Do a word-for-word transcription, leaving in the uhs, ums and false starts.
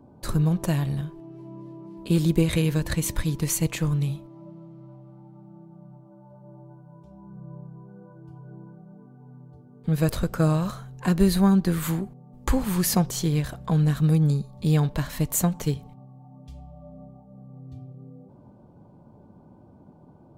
votre mental et libérez votre esprit de cette journée. Votre corps a besoin de vous pour vous sentir en harmonie et en parfaite santé.